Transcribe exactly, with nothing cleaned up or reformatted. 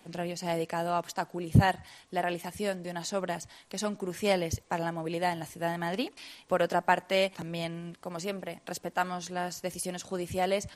Al contrario, se ha dedicado a obstaculizar la realización de unas obras que son cruciales para la movilidad en la ciudad de Madrid. Por otra parte, también, como siempre, respetamos las decisiones judiciales